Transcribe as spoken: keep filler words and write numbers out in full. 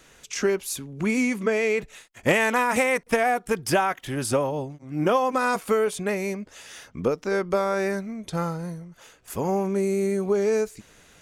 trips we've made, and I hate that the doctors all know my first name, but they're buying time for me with you.